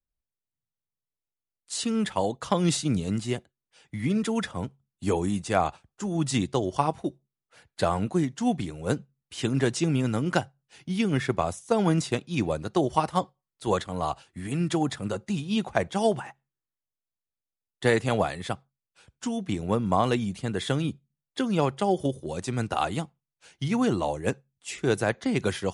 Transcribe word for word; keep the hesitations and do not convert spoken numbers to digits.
清朝康熙年间，云州城有一家朱记豆花铺，掌柜朱炳文凭着精明能干，硬是把三文钱一碗的豆花汤做成了云州城的第一块招牌。这天晚上，朱炳文忙了一天的生意，正要招呼伙计们打烊，一位老人却在这个时候